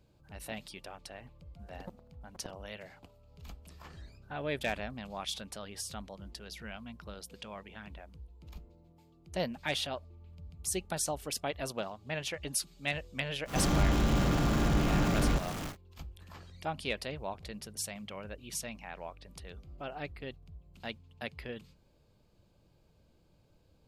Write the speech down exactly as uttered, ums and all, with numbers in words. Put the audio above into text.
I thank you, Dante. Then, until later. I waved at him and watched until he stumbled into his room and closed the door behind him. Then I shall seek myself respite as well, Manager Ins Man Manager Esquire. Yeah, as well. Don Quixote walked into the same door that Yi Sang had walked into, but I could, I, I could.